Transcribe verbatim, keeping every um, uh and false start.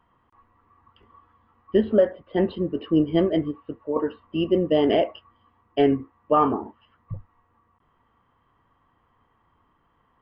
This led to tension between him and his supporter Steven Van Eyck and Bomhoff.